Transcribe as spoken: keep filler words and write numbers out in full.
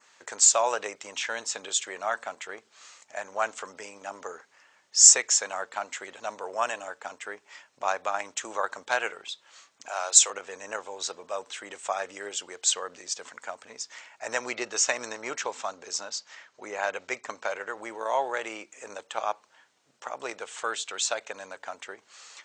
consolidate the insurance industry in our country, and went from being number six in our country to number one in our country by buying two of our competitors. Uh, sort of in intervals of about three to five years, we absorbed these different companies. And then we did the same in the mutual fund business. We had a big competitor. We were already in the top, probably the first or second in the country.